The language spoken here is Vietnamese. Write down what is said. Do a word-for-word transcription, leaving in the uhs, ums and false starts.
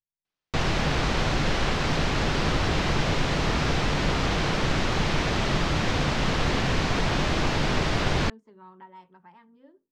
Sài Gòn, Đà Lạt là phải ăn chứ.